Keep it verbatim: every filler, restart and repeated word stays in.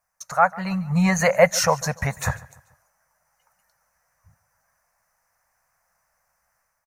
struggling near the edge of the pit.